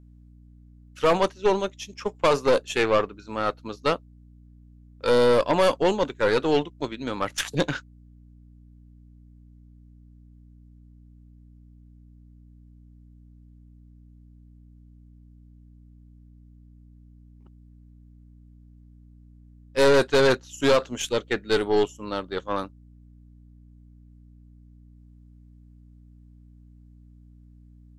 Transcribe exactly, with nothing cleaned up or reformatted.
Travmatize olmak için çok fazla şey vardı bizim hayatımızda. Ee, ama olmadık ya, ya da olduk mu bilmiyorum artık. Evet evet, suya atmışlar kedileri boğulsunlar diye falan.